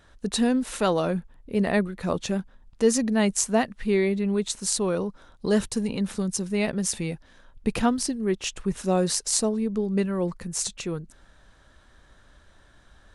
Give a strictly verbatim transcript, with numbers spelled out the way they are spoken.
The term fallow in agriculture designates that period in which the soil, left to the influence of the atmosphere, becomes enriched with those soluble mineral constituents